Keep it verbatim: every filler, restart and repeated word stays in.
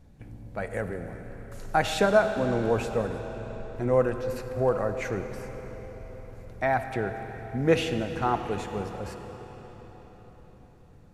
by everyone. I shut up when the war started in order to support our troops. After mission accomplished was